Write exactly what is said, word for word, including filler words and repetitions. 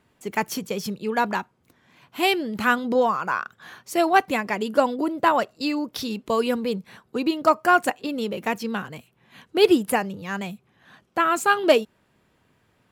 一甲七个心油辣辣，迄毋通抹啦。所以我定甲你讲，阮兜的油气保养品，为民国九十一年卖到即嘛呢，要二十年啊呢，打赏卖